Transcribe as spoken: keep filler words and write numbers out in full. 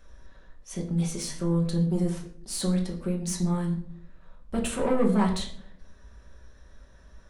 said Missus Thornton with a sort of grim smile. But for all that,